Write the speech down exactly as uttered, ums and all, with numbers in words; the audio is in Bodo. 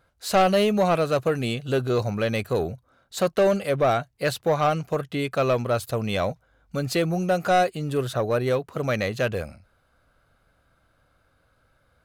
सानै महाराजाफोरनि लोगो हमलायनायखौ सोटौन एबा एस्फहान फर्टी कलम राजथावनियाव मोनसे मुंदांखा इन्जुर सावगारियाव फोरमायनाय जादों।